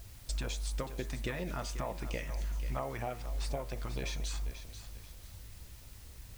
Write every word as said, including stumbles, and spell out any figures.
just stop it again and start again. Now we have starting conditions.